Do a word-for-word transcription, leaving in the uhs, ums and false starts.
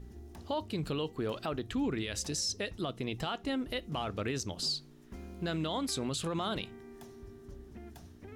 Hoc in colloquio audituri estis et latinitatem et barbarismos. Nem non sumus Romani.